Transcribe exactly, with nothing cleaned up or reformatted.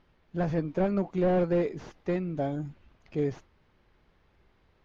La central nuclear de Stendal, que